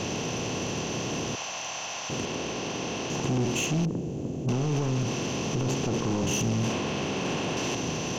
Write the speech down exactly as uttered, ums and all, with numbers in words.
включи новое простоквашино.